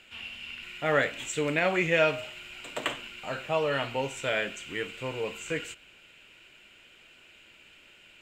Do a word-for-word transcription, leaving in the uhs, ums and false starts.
Alright, so now we have our color on both sides. We have a total of six